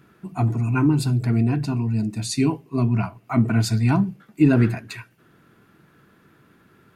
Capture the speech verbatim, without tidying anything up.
Amb programes encaminats a l'orientació laboral, empresarial i d'habitatge.